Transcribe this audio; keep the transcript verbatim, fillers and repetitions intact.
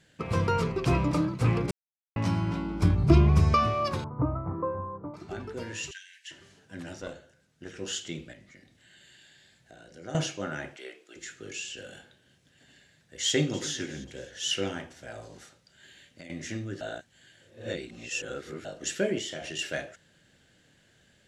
I'm going to start another little steam engine. Uh, the last one I did, which was uh, a single cylinder slide valve engine with a, a reservoir, uh, was very satisfactory.